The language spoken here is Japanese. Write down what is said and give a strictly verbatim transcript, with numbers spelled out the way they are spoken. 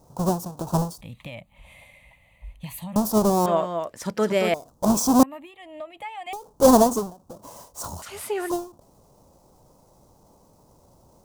小川さんと話していて、いやそろそろ外で美味しい生ビール飲みたいよねって話になって、そうですよね。